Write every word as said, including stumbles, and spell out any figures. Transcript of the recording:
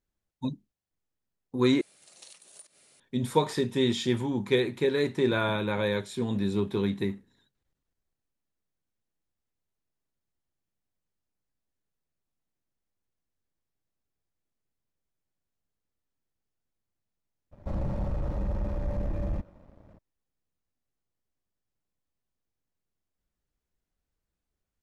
Oui, une fois que c'était chez vous, que- quelle a été la, la réaction des autorités?